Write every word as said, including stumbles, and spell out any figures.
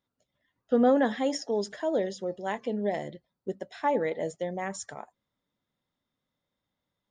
Pomona High School's colors were black and red, with the pirate as their mascot.